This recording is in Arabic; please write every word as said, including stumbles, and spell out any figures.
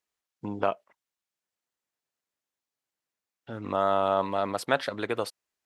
لأ. ما ما ما سمعتش قبل كده أصلًا.